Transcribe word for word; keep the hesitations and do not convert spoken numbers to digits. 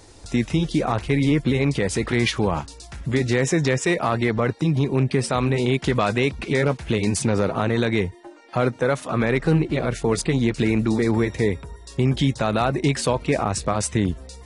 थी, थी कि आखिर ये प्लेन कैसे क्रैश हुआ। वे जैसे जैसे आगे बढ़ती ही उनके सामने एक के बाद एक एयरप्लेन्स नजर आने लगे। हर तरफ अमेरिकन एयरफोर्स के ये प्लेन डूबे हुए थे। इनकी तादाद एक सौ के आसपास थी।